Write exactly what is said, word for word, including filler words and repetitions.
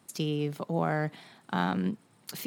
Steve or um,